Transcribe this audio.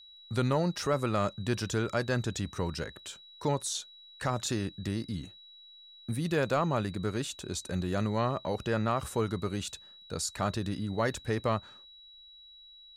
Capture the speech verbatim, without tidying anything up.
The Known Traveler Digital Identity Project, kurz K T D I. Wie der damalige Bericht ist Ende Januar auch der Nachfolgebericht, das K T D I White Paper